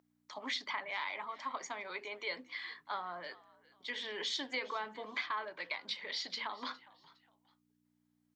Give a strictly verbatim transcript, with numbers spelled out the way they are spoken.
同时谈恋爱，然后他好像有一点点呃就是世界观崩塌了的感觉，是这样吗？